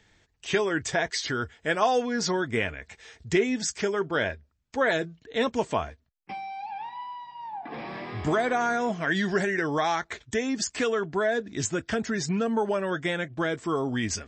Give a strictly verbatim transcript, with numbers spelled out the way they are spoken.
Killer texture and always organic. Dave's Killer Bread. Bread amplified. Bread aisle, are you ready to rock? Dave's Killer Bread is the country's number one organic bread for a reason.